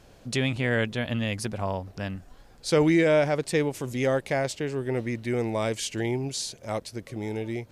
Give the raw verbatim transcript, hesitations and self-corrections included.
doing here in the exhibit hall then? So we uh, have a table for V R casters. We're going to be doing live streams out to the community.